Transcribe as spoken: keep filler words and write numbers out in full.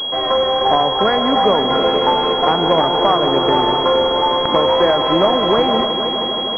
Uh, where you go, I'm going to follow you, baby. Because there's no way